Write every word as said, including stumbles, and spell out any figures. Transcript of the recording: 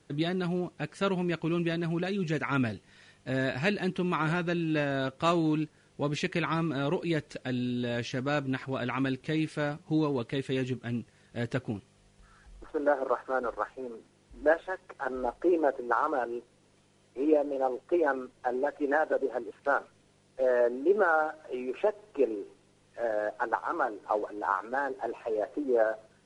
بأنه أكثرهم يقولون بأنه لا يوجد عمل. هل أنتم مع هذا القول؟ وبشكل عام رؤية الشباب نحو العمل كيف هو وكيف يجب أن تكون؟ بسم الله الرحمن الرحيم. لا شك أن قيمة العمل هي من القيم التي نادى بها الإسلام. لما يشكل العمل أو الأعمال الحياتية